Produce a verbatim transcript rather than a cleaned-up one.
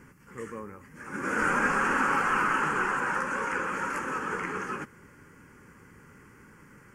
Pro bono.